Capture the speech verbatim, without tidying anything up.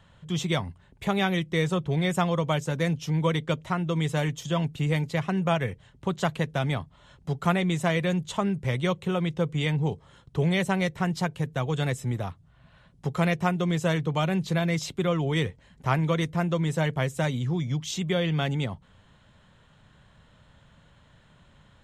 두 시경 평양 일대에서 동해상으로 발사된 중거리급 탄도미사일 추정 비행체 한 발을 포착했다며 북한의 미사일은 천백여 킬로미터 비행 후 동해상에 탄착했다고 전했습니다. 북한의 탄도미사일 도발은 지난해 십일월 오일 단거리 탄도미사일 발사 이후 육십여일 만이며